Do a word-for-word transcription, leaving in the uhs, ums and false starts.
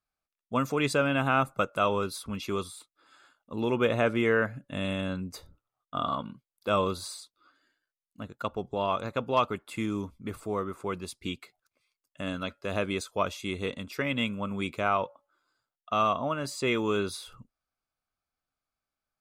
one forty-seven and a half, but that was when she was a little bit heavier, and um, that was like a couple block, like a block or two before before this peak, and like the heaviest squat she hit in training one week out, uh, I want to say it was